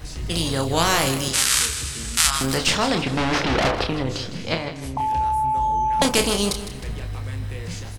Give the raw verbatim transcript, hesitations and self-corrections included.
in a while um, the challenge moves to activity and getting in